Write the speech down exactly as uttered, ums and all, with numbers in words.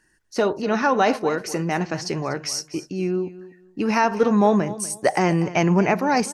So, you know, how life works and manifesting works, you you have little moments, and and whenever I